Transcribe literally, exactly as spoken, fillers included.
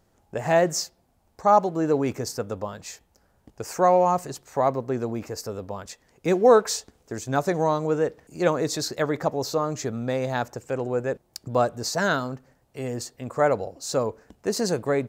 The heads, probably the weakest of the bunch. The throw-off is probably the weakest of the bunch. It works. There's nothing wrong with it. You know, it's just every couple of songs you may have to fiddle with it, but the sound is incredible. So this is a great